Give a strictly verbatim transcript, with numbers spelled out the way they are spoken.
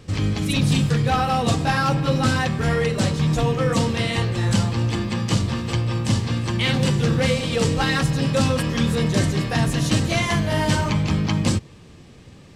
Seems she forgot all about the library like she told her old man now. And with the radio blasting goes cruising just as fast as she can now.